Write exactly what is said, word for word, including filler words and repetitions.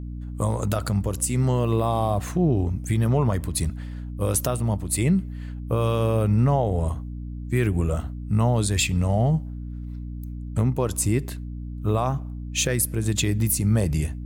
Dacă împărțim la... Fu, vine mult mai puțin. Stați numai puțin. nouă virgulă nouăzeci și nouă împărțit la șaisprezece ediții medie.